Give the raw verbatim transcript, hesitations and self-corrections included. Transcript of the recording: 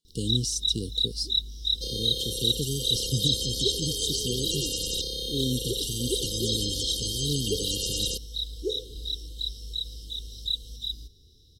Tennis-Zirkus. Der Roger Federer, das ist der Schweizer Säger, und der kämpft einmal in Australien.